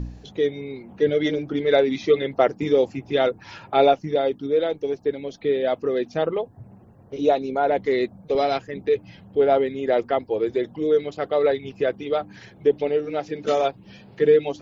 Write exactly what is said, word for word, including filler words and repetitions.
Que, que no viene un Primera División en partido oficial a la ciudad de Tudela, entonces tenemos que aprovecharlo y animar a que toda la gente pueda venir al campo. Desde el club hemos sacado la iniciativa de poner unas entradas, creemos,